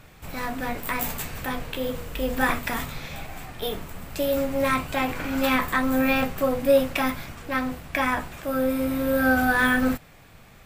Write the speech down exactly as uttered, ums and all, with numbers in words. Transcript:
Laban at pakikibaka, itinatag niya ang Republika ng Kapuluang